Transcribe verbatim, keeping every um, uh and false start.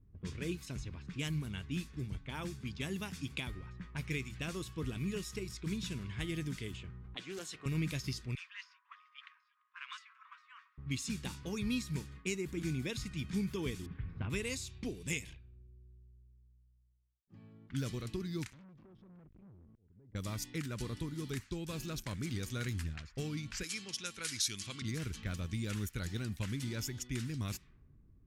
Torrey, San Sebastián, Manatí, Humacao, Villalba y Caguas, acreditados por la Middle States Commission on Higher Education. Ayudas económicas disponibles si cualificas. Para más información, visita hoy mismo e d p university punto e d u. Saber es poder. Laboratorio el laboratorio de todas las familias lareñas. Hoy seguimos la tradición familiar. Cada día nuestra gran familia se extiende más